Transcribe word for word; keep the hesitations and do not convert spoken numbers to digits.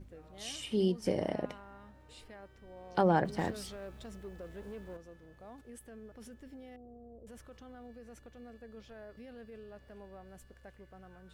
She did. A lot of times. Myślę, że czas był dobry, nie było za długo. Jestem pozytywnie zaskoczona, mówię zaskoczona, dlatego że wiele, wiele lat temu byłam na spektaklu pana Mandzika.